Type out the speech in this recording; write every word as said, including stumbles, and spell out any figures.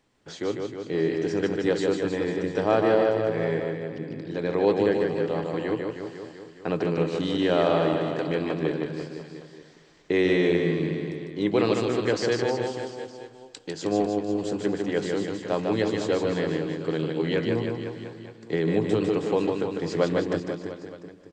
Eh, este centro de investigación tiene distintas áreas, eh, el área robótica, que es donde trabajo yo, nanotecnología y también materiales. Eh, y bueno, nosotros lo que hacemos, eh, somos un centro de investigación que está muy asociado con el, con el gobierno, eh, muchos de nuestros fondos, principalmente